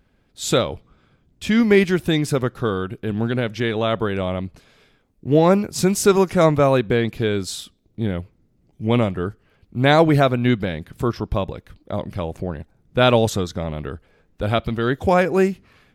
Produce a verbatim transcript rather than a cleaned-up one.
So, two major things have occurred, and we're going to have Jay elaborate on them. One, since Silicon Valley Bank has, you know, went under, now we have a new bank, First Republic, out in California. That also has gone under. That happened very quietly.